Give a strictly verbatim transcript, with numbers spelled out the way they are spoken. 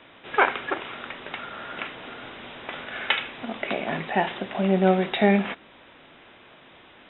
Okay, I'm past the point of no return.